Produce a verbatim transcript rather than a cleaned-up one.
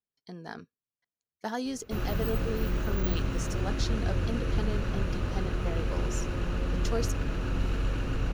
in them. Values inevitably permeate the selection of independent and dependent variables. The choice